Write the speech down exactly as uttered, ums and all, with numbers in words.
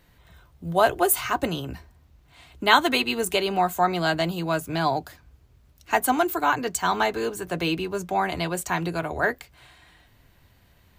What was happening? Now the baby was getting more formula than he was milk. Had someone forgotten to tell my boobs that the baby was born and it was time to go to work?